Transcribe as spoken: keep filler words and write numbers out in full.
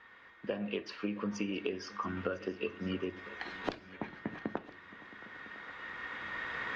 Then its frequency is converted if needed.